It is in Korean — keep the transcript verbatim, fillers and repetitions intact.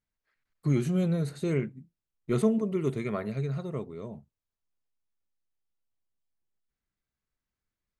그 요즘에는 사실 여성분들도 되게 많이 하긴 하더라고요.